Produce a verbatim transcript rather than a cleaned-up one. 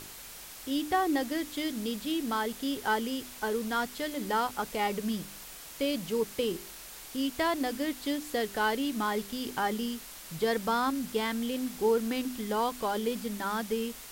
ईटानगर च निजी मालकी आह्‌ली अरुणाचल ला अकैडमी ते जोटे, ईटानगर च सरकारी मालकी आह्‌ली Jarbom Gamlin government law college नांऽ दे